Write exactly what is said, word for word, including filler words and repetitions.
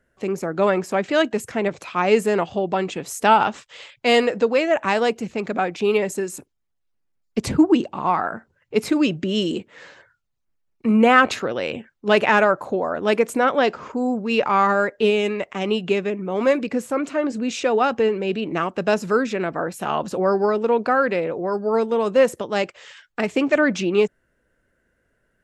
things are going. So I feel like this kind of ties in a whole bunch of stuff. And the way that I like to think about genius is it's who we are. It's who we be naturally, like at our core. Like it's not like who we are in any given moment, because sometimes we show up and maybe not the best version of ourselves, or we're a little guarded, or we're a little this, but like, I think that our genius